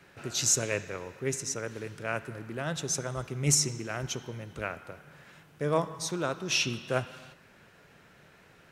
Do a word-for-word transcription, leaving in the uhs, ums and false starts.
ci sarebbero, queste sarebbero le entrate nel bilancio e saranno anche messe in bilancio come entrata, però sul lato uscita